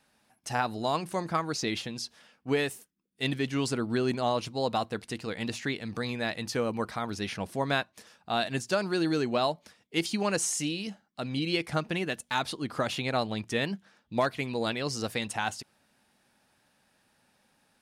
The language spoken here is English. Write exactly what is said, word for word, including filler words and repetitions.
to have long-form conversations with individuals that are really knowledgeable about their particular industry and bringing that into a more conversational format. Uh, and it's done really, really well. If you want to see a media company that's absolutely crushing it on LinkedIn, Marketing Millennials is a fantastic